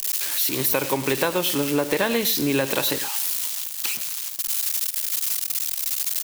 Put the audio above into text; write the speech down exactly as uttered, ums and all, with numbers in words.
sin estar completados los laterales ni la trasera.